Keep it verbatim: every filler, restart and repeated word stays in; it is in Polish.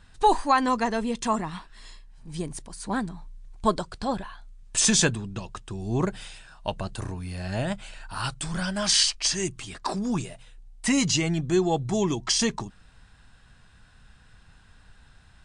Puchła noga do wieczora, więc posłano po doktora. Przyszedł doktór, opatruje, a tu rana szczypie, kłuje. Tydzień było bólu, krzyku.